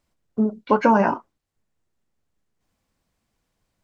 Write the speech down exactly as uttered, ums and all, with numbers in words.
嗯，不重要。